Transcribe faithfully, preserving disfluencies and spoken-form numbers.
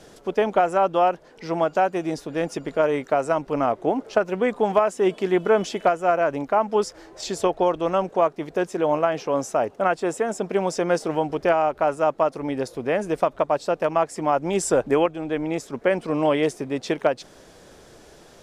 Putem caza doar jumătate din studenții pe care îi cazam până acum și a trebuit cumva să echilibrăm și cazarea din campus și să o coordonăm cu activitățile online și on-site. În acest sens, în primul semestru vom putea caza patru mii de studenți. De fapt, capacitatea maximă admisă de Ordinul de Ministru pentru noi este de circa